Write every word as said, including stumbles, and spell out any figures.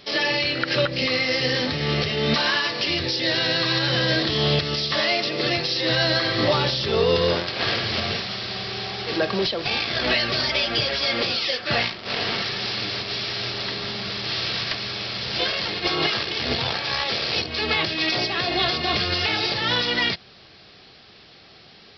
Same cooking in my kitchen. Strange affliction, wash your. Ma come siamo? Everybody gives you piece of crap.